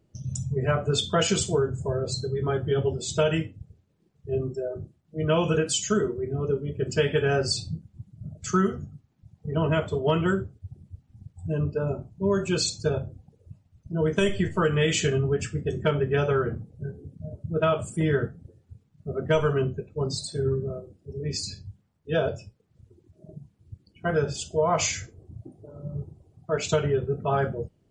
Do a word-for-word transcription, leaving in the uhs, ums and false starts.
We have this precious word for us that we might be able to study, and uh, we know that it's true. We know that we can take it as truth. We don't have to wonder. And uh, Lord, just, uh, you know, we thank you for a nation in which we can come together and, and uh, without fear of a government that wants to, uh, at least yet, uh, try to squash uh, our study of the Bible.